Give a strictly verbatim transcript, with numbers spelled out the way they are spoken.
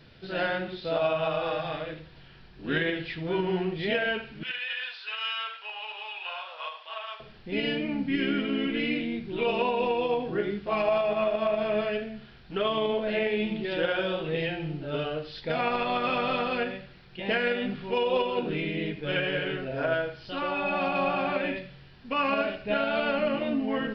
and side, rich wounds yet visible, in beauty glorified. No angel in the sky can fully bear that sight, but downward